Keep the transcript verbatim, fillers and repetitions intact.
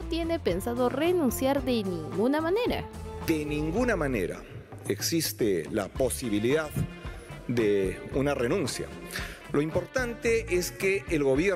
tiene pensado renunciar de ninguna manera. De ninguna manera existe la posibilidad de una renuncia. Lo importante es que el gobierno